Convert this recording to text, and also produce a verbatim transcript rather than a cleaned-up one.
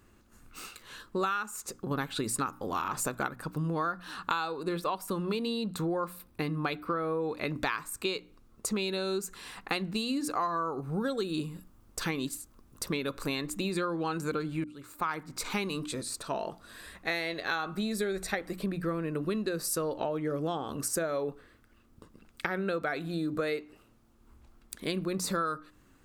Last, well, actually, it's not the last. I've got a couple more. Uh, there's also mini, dwarf, and micro, and basket tomatoes. And these are really tiny tomato plants. These are ones that are usually five to ten inches tall. And um, these are the type that can be grown in a windowsill all year long. So I don't know about you, but in winter,